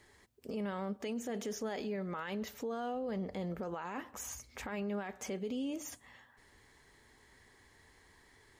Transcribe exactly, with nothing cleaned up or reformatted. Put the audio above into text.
you know, things that just let your mind flow and, and relax, trying new activities.